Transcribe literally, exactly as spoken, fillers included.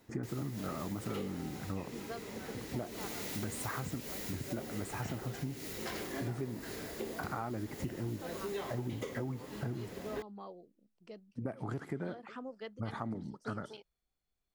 مثلا او مثلا هو لا بس حسن بس لا بس حسن حسني ليفل اعلى بكتير قوي قوي قوي قوي دراما وبجد لا وغير الله كده يرحمه بجد الله كان يرحمه انا خطير.